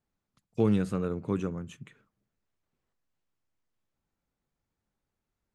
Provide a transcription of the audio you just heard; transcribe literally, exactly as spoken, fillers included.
Konya sanırım kocaman çünkü.